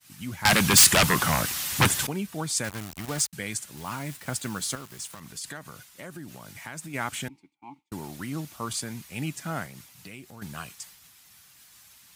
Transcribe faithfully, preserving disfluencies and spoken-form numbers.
You had a Discover card. With twenty-four seven U S-based live customer service from Discover, everyone has the option to talk to a real person anytime, day or night.